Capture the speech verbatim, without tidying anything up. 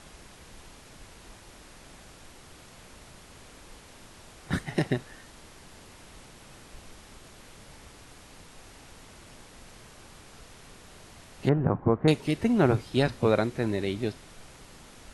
Qué loco, ¿qué, qué tecnologías podrán tener ellos?